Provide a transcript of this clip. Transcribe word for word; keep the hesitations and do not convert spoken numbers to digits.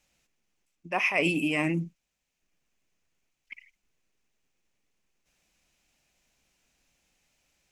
ده حقيقي يعني.